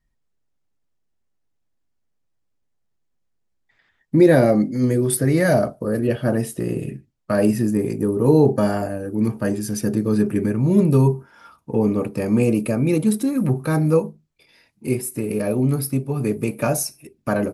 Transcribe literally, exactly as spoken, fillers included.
Mira, me gustaría poder viajar a este, países de, de Europa, algunos países asiáticos de primer mundo o Norteamérica. Mira, yo estoy buscando este, algunos tipos de becas para lo